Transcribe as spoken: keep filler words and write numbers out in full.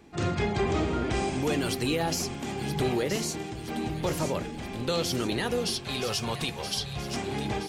Buenos días, ¿tú eres? Por favor, dos nominados y los motivos.